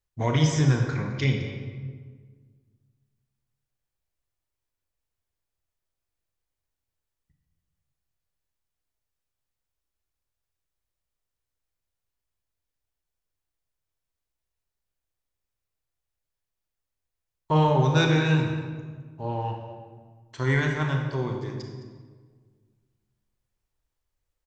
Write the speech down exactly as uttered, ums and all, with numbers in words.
머리 쓰는 그런 게임. 어, 오늘은, 어, 저희 회사는 또 이제